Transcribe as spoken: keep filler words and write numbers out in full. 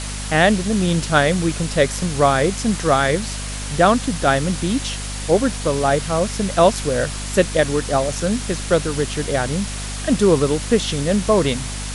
And in the meantime, we can take some rides and drives down to Diamond Beach, over to the lighthouse and elsewhere, said Edward Ellison, his brother Richard adding, and do a little fishing and boating.